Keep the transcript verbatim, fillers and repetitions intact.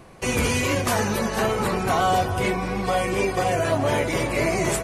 ಮಣಿವರ ಮಡಿಗೆ